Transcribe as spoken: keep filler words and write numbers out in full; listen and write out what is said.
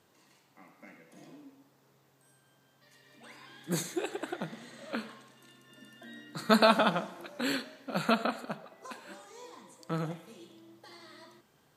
Oh, thank you.